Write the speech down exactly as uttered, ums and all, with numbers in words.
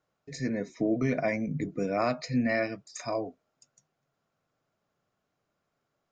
seltene Vogel ein gebratener Pfau.